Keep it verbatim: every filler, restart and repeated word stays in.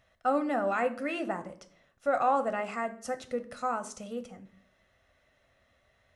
Oh no, I grieve at it, for all that I had such good cause to hate him.